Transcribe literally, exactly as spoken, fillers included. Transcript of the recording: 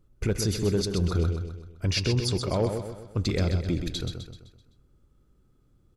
Plötzlich wurde es dunkel, ein Sturm zog auf und die Erde bebte.